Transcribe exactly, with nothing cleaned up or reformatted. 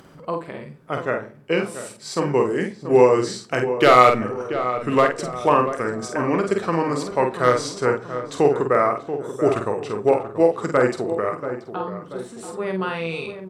Okay. Okay. If okay. somebody was a gardener who liked to plant things and wanted to come on this podcast to talk about horticulture, what what could they talk about? Um, this is where my